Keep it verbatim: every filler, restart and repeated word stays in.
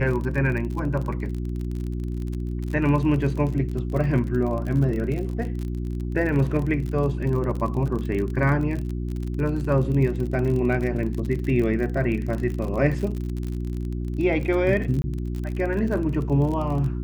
algo que tener en cuenta porque tenemos muchos conflictos, por ejemplo, en Medio Oriente. Tenemos conflictos en Europa con Rusia y Ucrania. Los Estados Unidos están en una guerra impositiva y de tarifas y todo eso. Y hay que ver, hay que analizar mucho cómo va